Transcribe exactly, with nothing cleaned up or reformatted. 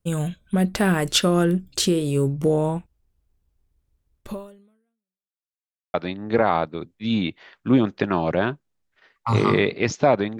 yo matar chol tye yo bo. Paul in grado di, lui è un tenore, uh-huh. e, è stato in